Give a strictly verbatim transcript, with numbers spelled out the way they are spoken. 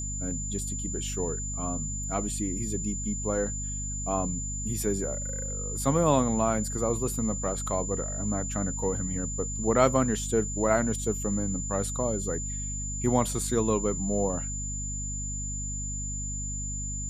uh, just to keep it short. Um, obviously, he's a D P player. Um, he says uh, something along the lines, because I was listening to the press call, but I'm not trying to quote him here. But what I've understood, what I understood from him in the press call is like he wants to see a little bit more